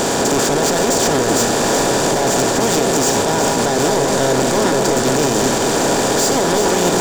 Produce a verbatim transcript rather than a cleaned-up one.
Telefonata elettronica. Of the project is about by law and government of the name. So,